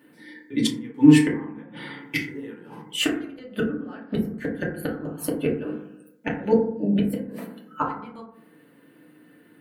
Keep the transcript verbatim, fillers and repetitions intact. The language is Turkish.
için yapılmış bir hamle işine yarıyor. Şöyle bir de durum var. Bizim kültürümüzden bahsediyorum. Yani bu bizim anne